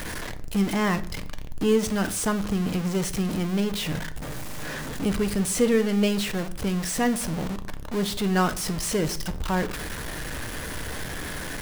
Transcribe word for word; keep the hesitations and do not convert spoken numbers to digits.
in act is not something existing in nature. If we consider the nature of things sensible, which do not subsist apart